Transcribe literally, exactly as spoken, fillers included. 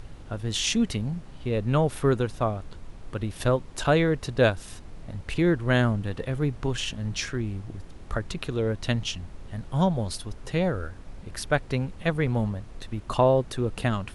Of his shooting he had no further thought, but he felt tired to death, and peered round at every bush and tree with particular attention, and almost with terror, expecting every moment to be called to account